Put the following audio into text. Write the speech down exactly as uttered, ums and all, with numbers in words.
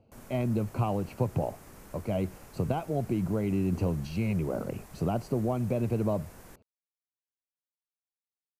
end of college football, okay? So that won't be graded until January. So that's the one benefit about